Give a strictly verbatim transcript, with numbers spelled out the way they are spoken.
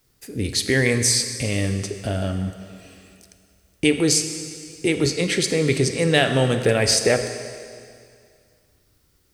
the experience. And um, it was it was interesting because in that moment, then I stepped